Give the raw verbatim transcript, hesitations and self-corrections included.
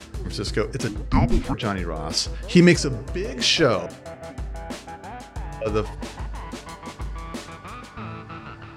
Francisco. It's a double for Johnny Ross. He makes a big show of the